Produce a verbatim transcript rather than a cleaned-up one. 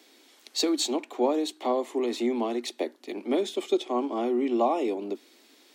So it's not quite as powerful as you might expect, and most of the time I rely on the